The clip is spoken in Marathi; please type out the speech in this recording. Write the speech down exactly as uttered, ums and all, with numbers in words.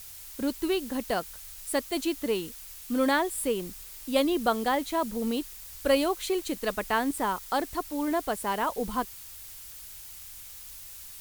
ऋत्विक घटक, सत्यजीत रे, मृणाल सेन यांनी बंगालच्या भूमीत प्रयोगशील चित्रपटांचा अर्थपूर्ण पसारा उभा